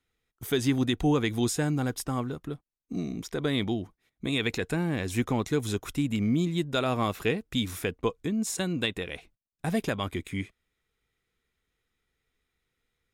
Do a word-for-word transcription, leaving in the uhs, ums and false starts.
Vous faisiez vos dépôts avec vos scènes dans la petite enveloppe, là? Hum, c'était bien beau. Mais avec le temps, à ce compte-là vous a coûté des milliers de dollars en frais, puis vous ne faites pas une scène d'intérêt. Avec la banque Q.